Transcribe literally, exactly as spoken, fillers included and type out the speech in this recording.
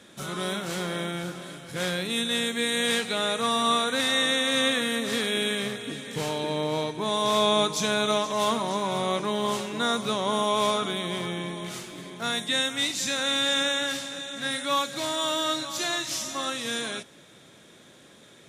خیلی بیقراری بابا، چرا آروم نداری؟ اگه میشه نگاه کن چشمای